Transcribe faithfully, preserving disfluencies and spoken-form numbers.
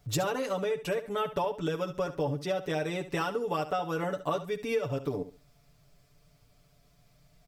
જ્યારે અમે ટ્રેકના top level પર પહોંચ્યા ત્યારે ત્યાંનું વાતાવરણ અદ્વિતીય હતું.